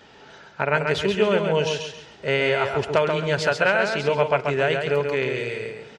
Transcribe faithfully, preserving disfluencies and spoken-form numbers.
Arranque suyo, hemos eh, ajustado líneas atrás y luego a partir de ahí creo que